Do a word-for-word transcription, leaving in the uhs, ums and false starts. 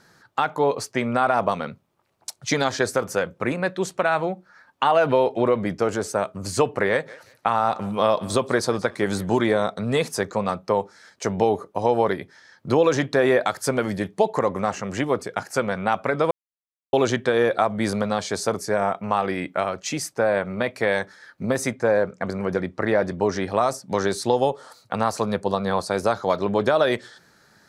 Ako s tým narábame? Či naše srdce príjme tú správu, alebo urobí to, že sa vzoprie a vzoprie sa do takej vzbúry a nechce konať to, čo Boh hovorí. Dôležité je, ak chceme vidieť pokrok v našom živote a chceme napredovať, dôležité je, aby sme naše srdcia mali čisté, mäkké, mäsité, aby sme vedeli prijať Boží hlas, Božie slovo a následne podľa neho sa aj zachovať. Lebo ďalej